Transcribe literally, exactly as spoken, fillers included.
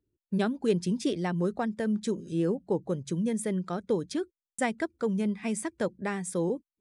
Nhóm quyền chính trị là mối quan tâm chủ yếu của quần chúng nhân dân có tổ chức, giai cấp công nhân hay sắc tộc đa số.